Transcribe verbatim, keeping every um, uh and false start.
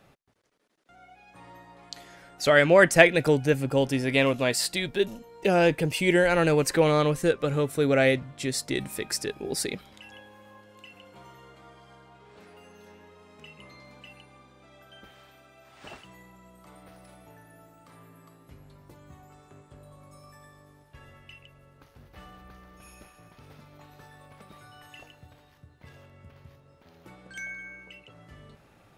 Sorry, more technical difficulties again with my stupid uh, computer. I don't know what's going on with it, but hopefully what I just did fixed it. We'll see.